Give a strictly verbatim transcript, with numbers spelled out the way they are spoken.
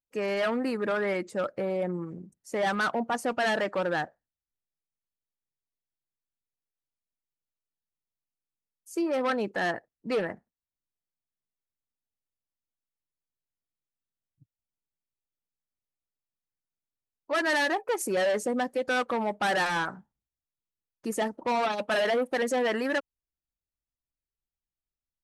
que es un libro, de hecho, em, se llama Un paseo para recordar. Sí, es bonita. Dime. Bueno, la verdad es que sí, a veces más que todo como para, quizás como para ver las diferencias del libro.